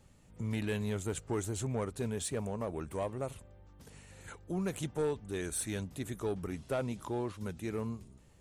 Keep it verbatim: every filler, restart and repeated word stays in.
Milenios después de su muerte, Nesciamón ha vuelto a hablar. Un equipo de científicos británicos metieron